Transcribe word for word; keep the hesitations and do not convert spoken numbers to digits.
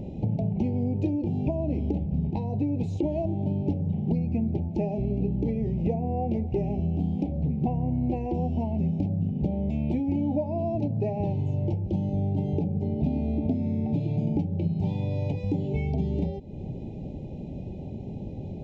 You do the pony, I'll do the swim. We can pretend that we're young again. Come on now, honey, do you wanna dance?